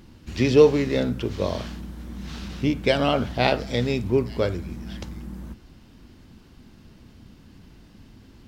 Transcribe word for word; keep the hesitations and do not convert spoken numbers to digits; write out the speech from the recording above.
disobedient to God, he cannot have any good qualification.